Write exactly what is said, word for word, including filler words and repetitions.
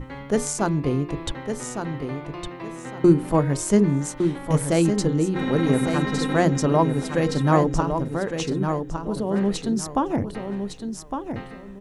This Sunday, the t this Sunday, the t who for her sins essayed to lead William and his friends along the straight and narrow path of virtue, was almost inspired.